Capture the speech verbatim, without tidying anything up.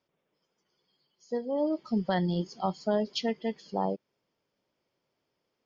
Several companies offer chartered flights.